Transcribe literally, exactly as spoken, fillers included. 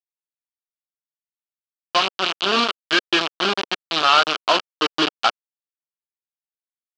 Konsum wird den hungrigen Magen ausdrücklich